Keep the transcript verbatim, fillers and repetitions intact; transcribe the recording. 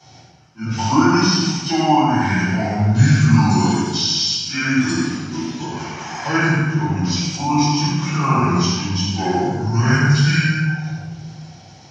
The greatest authority on meteorites stated that the height of its first appearance was about nineteen